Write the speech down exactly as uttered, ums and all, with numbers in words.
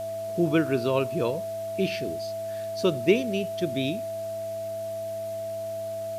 who will resolve your issues. So they need to be